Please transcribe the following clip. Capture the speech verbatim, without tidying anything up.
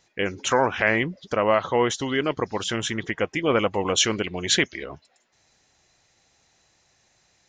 En Trondheim trabaja o estudia una proporción significativa de la población del municipio.